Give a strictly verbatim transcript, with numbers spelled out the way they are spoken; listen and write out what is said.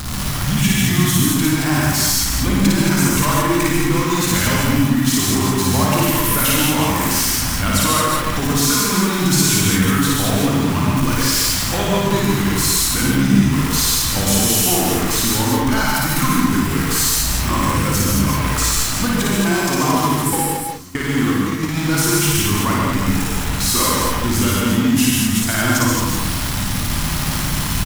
You should use LinkedIn Ads. LinkedIn has the targeting capabilities to help you reach the world's largest professional audience. That's right, over seven million decision makers all in one place. All ubiquitous, then ubiquitous. Also forwards who are on the path to becoming ubiquitous. Oh, that's enough. LinkedIn Ads allows you to get your LinkedIn message to the right people. So, does that mean you should use ads on